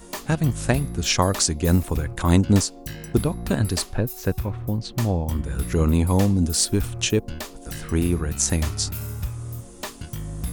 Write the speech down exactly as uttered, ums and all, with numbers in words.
Having thanked the sharks again for their kindness, the doctor and his pet set off once more on their journey home in the swift ship with the three red sails.